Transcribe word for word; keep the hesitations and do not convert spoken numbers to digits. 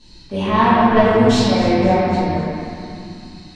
They had a revolutionary director.